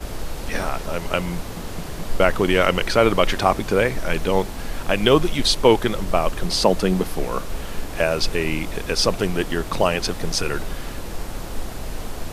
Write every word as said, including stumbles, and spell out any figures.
Yeah, I'm, I'm back with you. I'm excited about your topic today. I don't. I know that you've spoken about consulting before as a as something that your clients have considered.